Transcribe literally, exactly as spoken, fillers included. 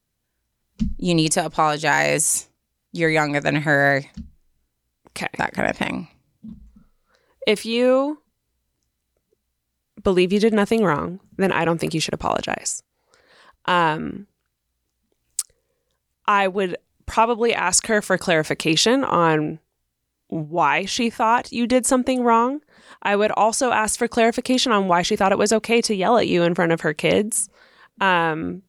You need to apologize. You're younger than her. Okay. That kind of thing. If you believe you did nothing wrong, then I don't think you should apologize. Um, I would probably ask her for clarification on why she thought you did something wrong. I would also ask for clarification on why she thought it was okay to yell at you in front of her kids. Um,